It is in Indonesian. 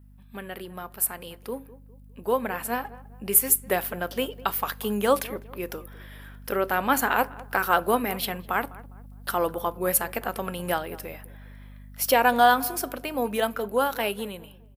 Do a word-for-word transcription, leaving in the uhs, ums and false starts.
menerima pesan itu, gue merasa this is definitely a fucking guilt trip gitu. Terutama saat kakak gue mention part kalau bokap gue sakit atau meninggal gitu ya. Secara gak langsung seperti mau bilang ke gue kayak gini nih,